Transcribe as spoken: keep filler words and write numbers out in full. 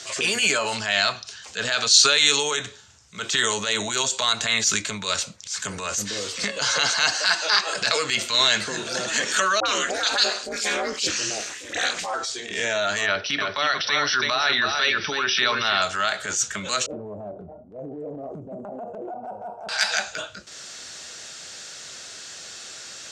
any of them have, that have a celluloid material, they will spontaneously combust. Combust. combust. That would be fun. Corrode. yeah, yeah. Keep yeah, a fire keep extinguisher fire by your fake your tortoiseshell knives, right? Because combustion will happen.